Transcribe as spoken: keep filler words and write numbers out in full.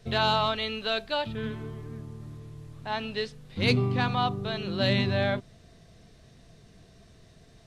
down in the gutter, and this pig came up and lay there.